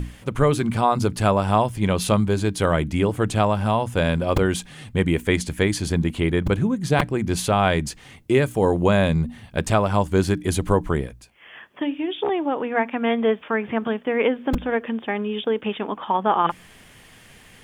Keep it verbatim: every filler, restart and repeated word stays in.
The pros and cons of telehealth, you know, some visits are ideal for telehealth and others, maybe a face-to-face is indicated, but who exactly decides if or when a telehealth visit is appropriate? So usually what we recommend is, for example, if there is some sort of concern, usually a patient will call the office